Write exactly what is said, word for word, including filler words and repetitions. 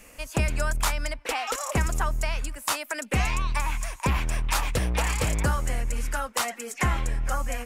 Hair yours came in a pack. Camera so fat you can see it from the back. Ah, ah, ah, ah. Go bad bitch, go bad bitch. Ah, go bad,